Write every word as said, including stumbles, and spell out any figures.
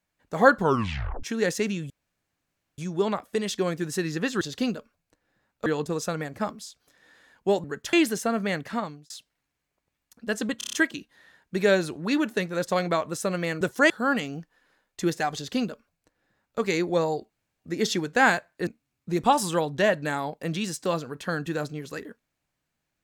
The hard part is, truly I say to you, you will not finish going through the cities of Israel's kingdom until the Son of Man comes. Well, returns the Son of Man comes, that's a bit tricky, because we would think that that's talking about the Son of Man, the phrase returning to establish his kingdom. Okay, well, the issue with that is the apostles are all dead now, and Jesus still hasn't returned two thousand years later.